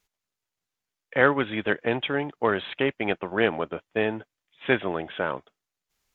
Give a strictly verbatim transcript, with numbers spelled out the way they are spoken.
Air was either entering or escaping at the rim with a thin, sizzling sound.